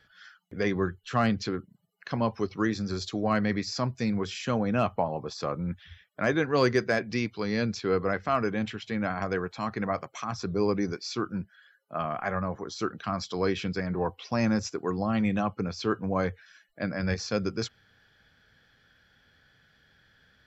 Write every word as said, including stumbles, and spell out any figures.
They were trying to come up with reasons as to why maybe something was showing up all of a sudden. And I didn't really get that deeply into it, but I found it interesting how they were talking about the possibility that certain, uh, I don't know if it was certain constellations and or planets that were lining up in a certain way. And, and they said that this